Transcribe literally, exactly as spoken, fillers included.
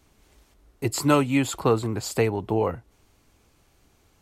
It's no use closing the stable door.